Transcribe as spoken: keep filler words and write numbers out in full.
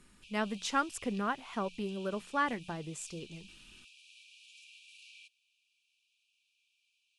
Now the chumps could not help being a little flattered by this statement.